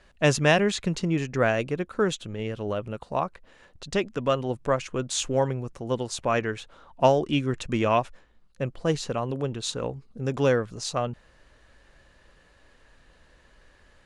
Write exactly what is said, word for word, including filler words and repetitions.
As matters continue to drag, it occurs to me at eleven o'clock to take the bundle of brushwood swarming with the little spiders, all eager to be off, and place it on the windowsill in the glare of the sun.